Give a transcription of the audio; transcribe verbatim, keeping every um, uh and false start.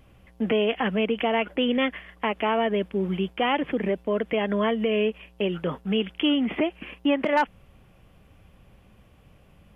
de América Latina acaba de publicar su reporte anual de el dos mil quince, y entre las